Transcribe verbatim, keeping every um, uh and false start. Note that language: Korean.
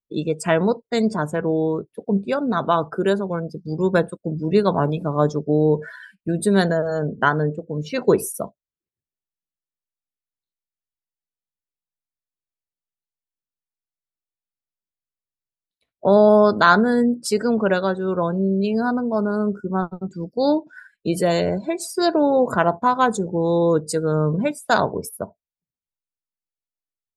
이게 잘못된 자세로 쪼끔 뛰었나 봐. 그래서 그런지 무릎에 쪼끔 무리가 많이 가 가지고 요즘에는 나는 쪼끔 쉬고 있어. 어 나는 지금 그래 가지고 러닝하는 거는 그만두고 이제 헬스로 갈아타 가지고 지금 헬스하고 있어.